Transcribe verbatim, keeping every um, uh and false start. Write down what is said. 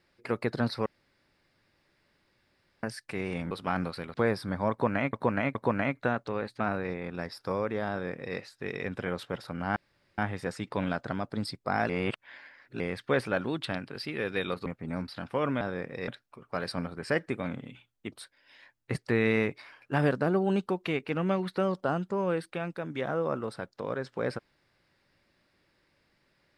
Creo que Transformers que los bandos de los pues mejor conecta, conecta, conecta todo esto de la historia de este entre los personajes y así con la trama principal que es pues la lucha entre sí de, de los dos, mi opinión, Transformers, de, eh, cu- cuáles son los Decepticons y, y, pues, este, la verdad lo único que, que no me ha gustado tanto es que han cambiado a los actores, pues